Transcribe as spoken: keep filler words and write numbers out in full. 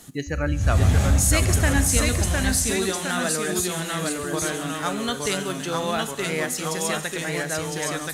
Ya se realizaba. Ya se realizaba. Sé que están haciendo que están un estudio, una valoración, una valoración. Aún no tengo yo a ciencia cierta que me haya dado